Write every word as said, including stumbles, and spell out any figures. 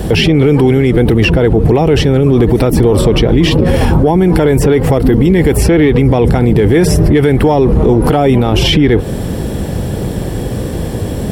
Și în rândul Uniunii pentru Mișcare Populară și în rândul deputaților socialiști, oameni care înțeleg foarte bine că țările din Balcanii de Vest, eventual Ucraina și